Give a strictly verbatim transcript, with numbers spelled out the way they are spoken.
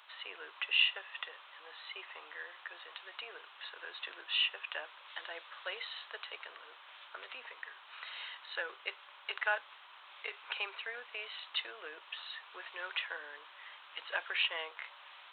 C loop to shift it, and the C finger goes into the D loop. So those two loops shift up, and I place the taken loop on the D finger. So it it got it came through these two loops with no turn. Its upper shank